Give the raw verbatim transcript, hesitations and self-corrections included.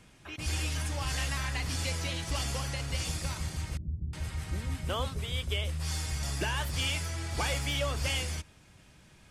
Non pique, plastic, wifi o ten.